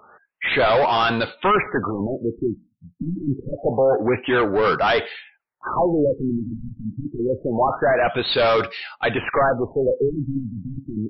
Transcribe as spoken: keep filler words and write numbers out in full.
show on the first agreement, which is be impeccable with your word. I highly recommend you listen, watch that episode. I describe the sort of urgency